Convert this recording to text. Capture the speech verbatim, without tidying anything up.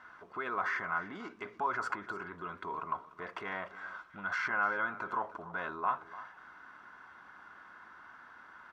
quella scena lì e poi c'è scritto il riduro intorno, perché è una scena veramente troppo bella.